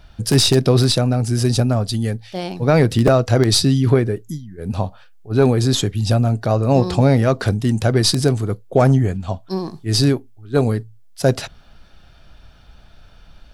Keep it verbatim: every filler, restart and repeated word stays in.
这些都是相当资深相当有经验。对，我刚刚有提到台北市议会的议员我认为是水平相当高的，那我同样也要肯定台北市政府的官员嗯，也是我认为在台